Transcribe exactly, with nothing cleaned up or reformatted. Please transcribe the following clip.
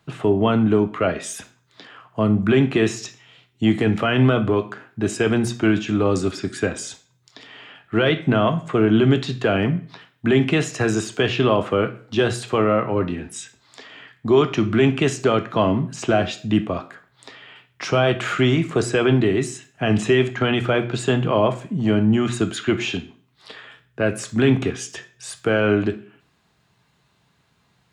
for one low price. On Blinkist, you can find my book, The Seven Spiritual Laws of Success. Right now, for a limited time, Blinkist has a special offer just for our audience. Go to Blinkist.com slash Deepak. Try it free for seven days and save twenty-five percent off your new subscription. That's Blinkist, spelled